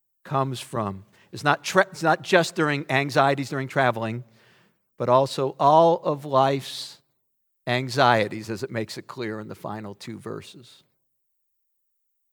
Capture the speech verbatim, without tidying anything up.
comes from. It's not, tra- it's not just during anxieties during traveling, but also all of life's anxieties, as it makes it clear in the final two verses.